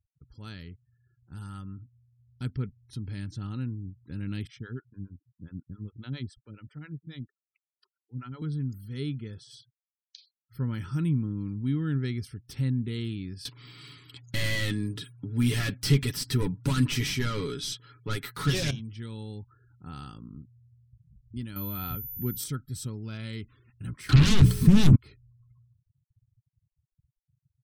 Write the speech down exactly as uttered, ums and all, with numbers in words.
to play. Um, I put some pants on and, and a nice shirt and, and, and look nice. But I'm trying to think, when I was in Vegas for my honeymoon, we were in Vegas for ten days, and we had tickets to a bunch of shows, like Chris yeah. Angel, um, you know, uh, with Cirque du Soleil, and I'm trying to think,